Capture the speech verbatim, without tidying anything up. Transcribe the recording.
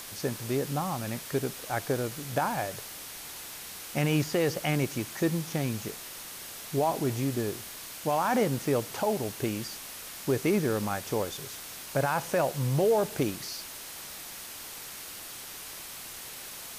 sent to Vietnam, and it could have, I could have died. And he says, and if you couldn't change it, what would you do? Well, I didn't feel total peace with either of my choices, but I felt more peace